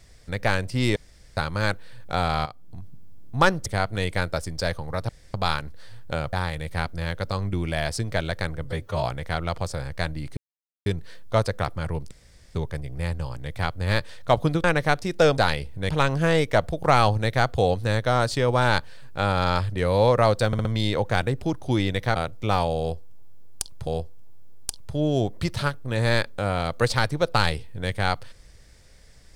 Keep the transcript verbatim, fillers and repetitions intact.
ในการที่สามารถมั่นใจครับในการตัดสินใจของรัฐบาลได้นะครับนะฮะก็ต้องดูแลซึ่งกันและกันกันไปก่อนนะครับแล้วพอสถานการณ์ดีขึ้นก็จะกลับมารวมตัวกันอย่างแน่นอนนะครับนะฮะขอบคุณทุกท่านนะครับที่เติมใจพลังให้กับพวกเรานะครับผมนะก็เชื่อว่าเดี๋ยวเราจะมีโอกาสได้พูดคุยนะครับเราโผผู้พิทักษ์นะฮะประชาธิปไตยนะครับ